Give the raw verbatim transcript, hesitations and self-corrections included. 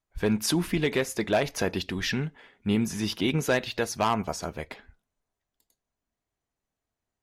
Wenn zu viele Gäste gleichzeitig duschen, nehmen sie sich gegenseitig das Warmwasser weg.